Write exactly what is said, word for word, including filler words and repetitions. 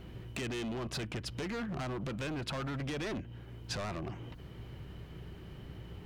get in once it gets bigger. I don't. But then it's harder to get in. So I don't know.